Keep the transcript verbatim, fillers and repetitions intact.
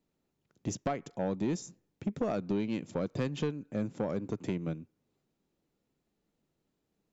Despite all this, people are doing it for attention and for entertainment.